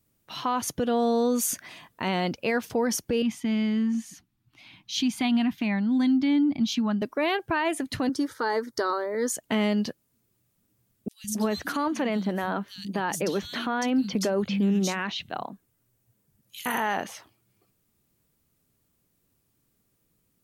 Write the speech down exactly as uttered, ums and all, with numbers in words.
hospitals and Air Force bases. She sang at a fair in Linden, and she won the grand prize of twenty-five dollars and was confident enough that it was time to go to Nashville. Yes.